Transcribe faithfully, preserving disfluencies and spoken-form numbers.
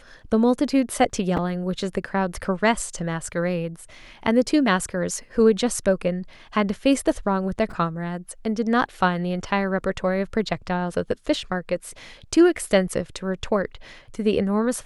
The multitude set to yelling, which is the crowd's caress to masquerades, and the two maskers, who had just spoken, had to face the throng with their comrades, and did not find the entire repertory of projectiles of the fish markets too extensive to retort to the enormous